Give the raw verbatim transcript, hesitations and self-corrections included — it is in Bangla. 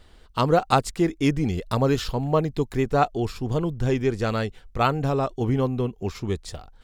আমরা আজকের এ দিনে আমাদের সম্মানিত ক্রেতা ও শুভানুধ্যায়ীদের জানাই প্রাণঢালা অভিনন্দন ও শুভেচ্ছা